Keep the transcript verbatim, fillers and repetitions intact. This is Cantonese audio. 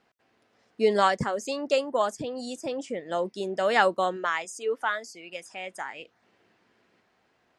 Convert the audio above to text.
原來頭先經過青衣清泉路見到有個賣燒番薯嘅車仔